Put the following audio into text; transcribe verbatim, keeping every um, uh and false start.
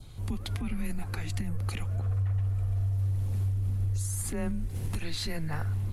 Podporuję na każdym kroku. Jestem drażena.